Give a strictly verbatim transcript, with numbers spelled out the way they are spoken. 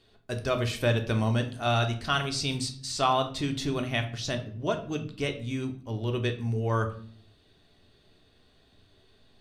a dovish Fed at the moment. Uh, the economy seems solid, two, two and a half percent. What would get you a little bit more